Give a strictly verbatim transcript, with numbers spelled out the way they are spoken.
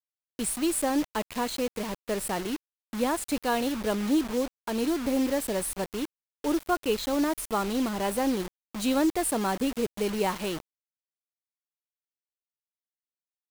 इसवी सन अठराशे त्र्याहत्तर साली याच ठिकाणी ब्रह्मीभूत अनिऋद्धेंद्र सरस्वती उर्फ केशवनाथ स्वामी महाराजांनी जिवंत समाधी घेतलेली आहे.